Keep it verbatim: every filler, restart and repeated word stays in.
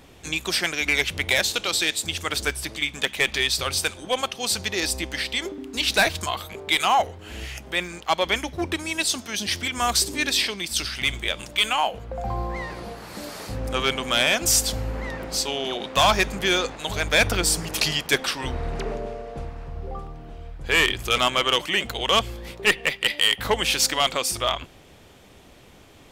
Nico scheint regelrecht begeistert, dass er jetzt nicht mehr das letzte Glied in der Kette ist. Als dein Obermatrose wird er es dir bestimmt nicht leicht machen. Genau. Wenn, aber wenn du gute Miene zum bösen Spiel machst, wird es schon nicht so schlimm werden. Genau. Na, wenn du meinst. So, da hätten wir noch ein weiteres Mitglied der Crew. Hey, dein Name wird auch Link, oder? Hehehe, komisches Gewand hast du da an.